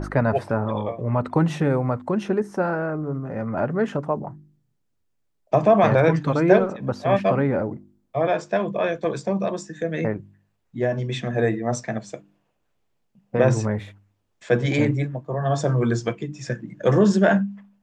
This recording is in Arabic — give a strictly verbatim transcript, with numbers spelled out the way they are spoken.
ماسكة وف- نفسها، وما تكونش وما تكونش لسه م- مقرمشة طبعا. اه طبعا، يعني لا لا، تكون تكون طرية استوت يعني. بس اه مش طبعا. طرية قوي. اه لا استوت، اه طب استوت، اه بس فاهم ايه، حلو. يعني مش مهرية ماسكة نفسها. حلو بس ماشي. فدي ايه، حلو. دي المكرونة مثلا والسباكيتي سهلين. الرز بقى